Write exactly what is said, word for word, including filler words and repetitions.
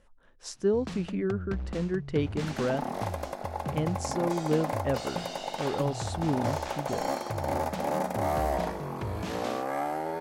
still to hear her tender taken breath, and so live ever, or else swoon to death.